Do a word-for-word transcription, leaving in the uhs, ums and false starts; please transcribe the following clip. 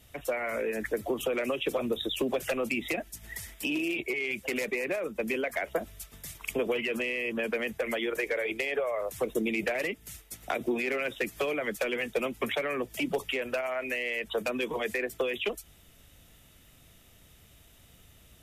casa en el transcurso de la noche cuando se supo esta noticia y eh, que le apedraron también la casa, lo cual llamé inmediatamente al mayor de carabineros, a fuerzas militares, acudieron al sector, lamentablemente no encontraron los tipos que andaban eh, tratando de cometer estos hechos.